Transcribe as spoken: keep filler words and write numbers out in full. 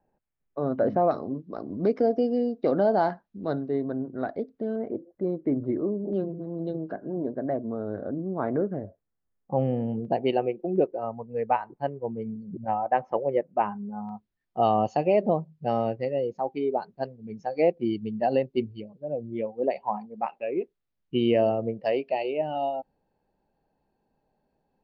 Ờ, tại sao bạn bạn biết cái, cái, cái chỗ đó ta? Mình thì mình lại ít ít cái tìm hiểu nhưng nhưng cảnh những cảnh đẹp mà ở ngoài nước này. Ừm, tại vì là mình cũng được ờ, một người bạn thân của mình ờ, đang sống ở Nhật Bản uh, ở Saget thôi. Ờ, thế này sau khi bạn thân của mình Saget thì mình đã lên tìm hiểu rất là nhiều với lại hỏi người bạn đấy thì ờ, mình thấy cái ờ,